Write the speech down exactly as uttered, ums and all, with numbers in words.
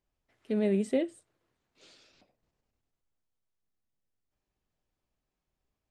¿Qué me dices?